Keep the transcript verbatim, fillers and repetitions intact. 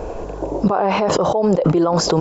but I have a home that belongs to